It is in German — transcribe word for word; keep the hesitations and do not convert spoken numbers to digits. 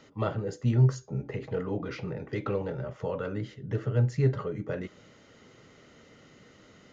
machen es die jüngsten technologischen Entwicklungen erforderlich, differenziertere Überlegungen